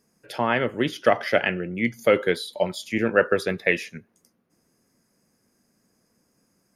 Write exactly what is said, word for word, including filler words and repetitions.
A time of restructure and renewed focus on student representation.